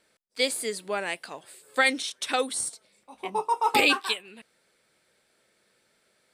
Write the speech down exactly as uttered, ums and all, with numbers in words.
This is what I call French toast and bacon.